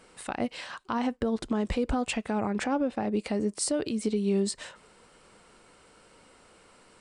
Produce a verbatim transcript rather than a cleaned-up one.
Shopify. I have built my PayPal checkout on Shopify because it's so easy to use.